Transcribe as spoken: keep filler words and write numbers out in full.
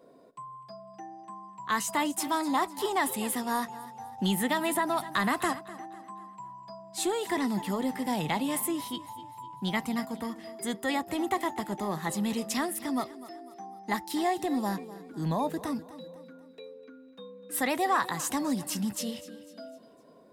明日一番ラッキーな星座は水亀座のあなた。周囲からの協力が得られやすい日。苦手なこと、ずっとやってみたかったことを始めるチャンスかも。ラッキーアイテムは羽毛布団。それでは明日も一日